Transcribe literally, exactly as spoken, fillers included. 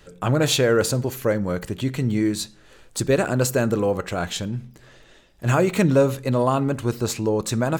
I'm going to share a simple framework that you can use to better understand the law of attraction and how you can live in alignment with this law to manifest